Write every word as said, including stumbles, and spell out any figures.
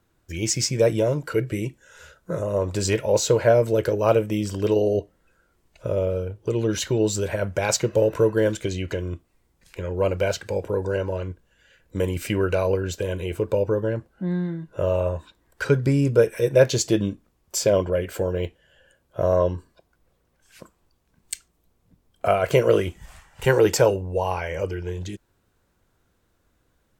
the A C C that young? Could be. Um, does it also have like a lot of these little, uh, littler schools that have basketball programs? Because you can, you know, run a basketball program on many fewer dollars than a football program. Mm. Uh, could be, but it, that just didn't sound right for me. Um, uh, I can't really, can't really tell why other than